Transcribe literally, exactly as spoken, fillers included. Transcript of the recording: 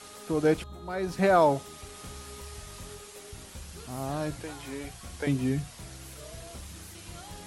toda é tipo mais real. Ah, entendi, entendi.